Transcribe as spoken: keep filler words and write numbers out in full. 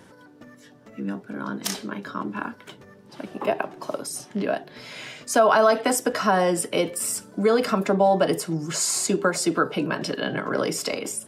Maybe I'll put it on into my compact so I can get up close and do it. So I like this because it's really comfortable, but it's super, super pigmented and it really stays.